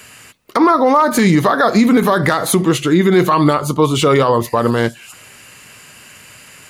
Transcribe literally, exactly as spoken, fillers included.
I'm not gonna lie to you. If I got, even if I got super straight, even if I'm not supposed to show y'all I'm Spider-Man,